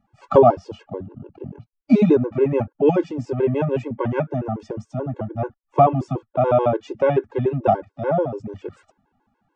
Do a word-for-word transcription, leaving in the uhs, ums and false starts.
в классе школьном, например. Или, например, очень современная, очень понятная нам всем сцена, когда Фамусов э, читает календарь, да, значит,